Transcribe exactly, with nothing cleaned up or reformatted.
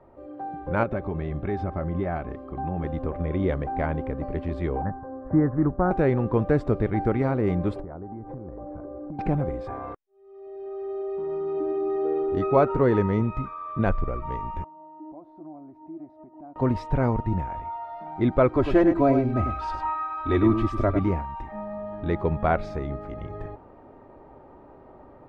Nata come impresa familiare col nome di Torneria Meccanica di Precisione, si è sviluppata in un contesto territoriale e industriale di eccellenza, il canavese. I quattro elementi, naturalmente, possono allestire spettacoli straordinari. Il palcoscenico è immenso, le luci strabilianti, le comparse infinite.